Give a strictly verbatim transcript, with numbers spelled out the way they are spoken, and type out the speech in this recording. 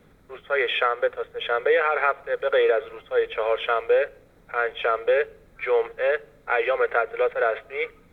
روزهای شنبه تا سه شنبه هر هفته به غیر از روزهای چهارشنبه، پنجشنبه، جمعه، ایام تعطیلات رسمی